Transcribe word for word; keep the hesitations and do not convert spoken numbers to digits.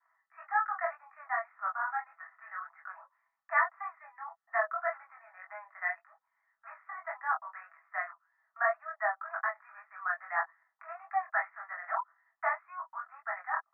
చికాకు కలిగించే దాని స్వభావాన్ని దృష్టిలో ఉంచుకుని క్యాప్సైసిన్ ను దగ్గు పరిమితిని నిర్ణయించడానికి విస్తృతంగా ఉపయోగిస్తారు మరియు దగ్గును అణచివేసే మందుల క్లినికల్ పరిశోధనలో టర్సివ్ ఉద్దీపనగా